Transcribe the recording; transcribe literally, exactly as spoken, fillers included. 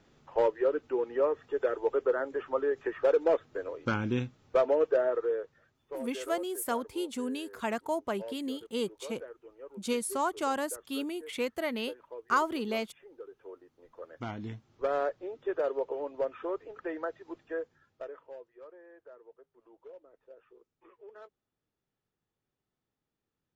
کاویار دنیاست که در واقع برندش مال کشور ماست به نوعی. بله. و ما در વિશ્વની સૌથી જૂની ખડકો પૈકીની એક છે, જે સો ચોરસ કિમી ક્ષેત્રને આવરી લે છે. بله. و این که در واقع عنوان شد این قیمتی بود که برای خاویار در واقع بلوگا مطرح شد. اون هم